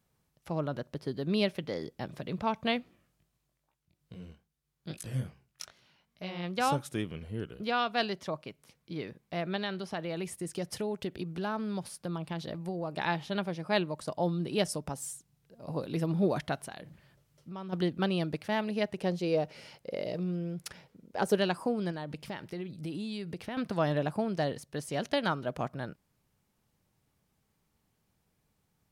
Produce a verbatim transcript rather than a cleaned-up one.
förhållandet betyder mer för dig än för din partner. Mm. Mm. Damn. Eh, ja, sucks to even hear that. Ja, väldigt tråkigt ju. Eh, men ändå så här realistiskt. Jag tror typ ibland måste man kanske våga erkänna för sig själv också om det är så pass liksom hårt att så här, man har blivit, man är en bekvämlighet, det kanske är eh, alltså relationen är bekvämt. Det, det är ju bekvämt att vara i en relation där speciellt där den andra partnern